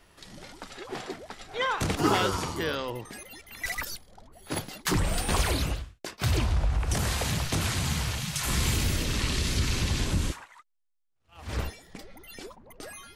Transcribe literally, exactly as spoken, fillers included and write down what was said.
Buzzkill.